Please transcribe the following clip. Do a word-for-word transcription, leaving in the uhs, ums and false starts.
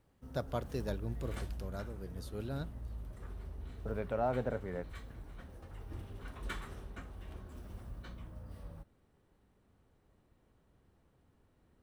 parte de algún protectorado Venezuela. ¿Protectorado a qué te refieres?